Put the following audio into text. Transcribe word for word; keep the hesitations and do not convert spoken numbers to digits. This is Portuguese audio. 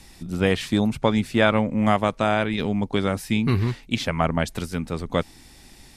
de dez filmes, pode enfiar um, um Avatar ou uma coisa assim uhum. e chamar mais trezentas ou quatrocentas